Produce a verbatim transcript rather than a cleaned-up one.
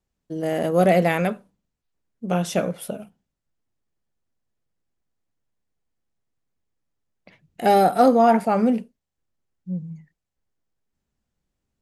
ال- ورق العنب بعشقه بصراحة. اه اه بعرف اعمله. مم.